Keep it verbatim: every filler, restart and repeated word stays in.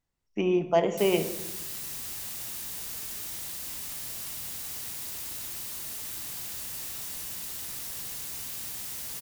Sí, parece,